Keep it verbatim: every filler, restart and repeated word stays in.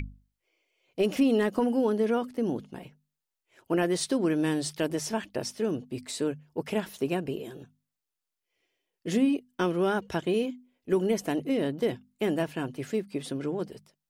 En kvinna kom gående rakt emot mig. Hon hade stormönstrade svarta strumpbyxor och kraftiga ben. Rue Ambroise Paré låg nästan öde ända fram till sjukhusområdet.